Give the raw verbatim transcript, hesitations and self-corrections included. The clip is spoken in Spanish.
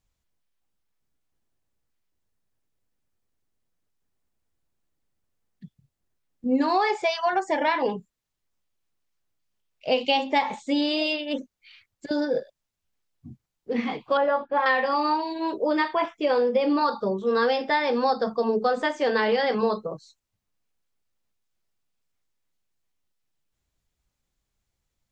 No, ese Ivo lo cerraron. El que está, sí, su- colocaron una cuestión de motos, una venta de motos, como un concesionario de motos.